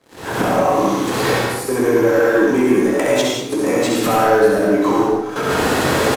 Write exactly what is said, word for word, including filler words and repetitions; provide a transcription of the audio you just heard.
Um, spinning the record, maybe the edgy, the edgy fires, that'd be cool.